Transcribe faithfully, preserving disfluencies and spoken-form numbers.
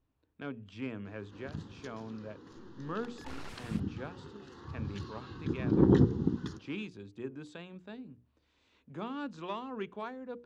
Now, Jim has just shown that mercy and justice can be brought together. Jesus did the same thing. God's law required a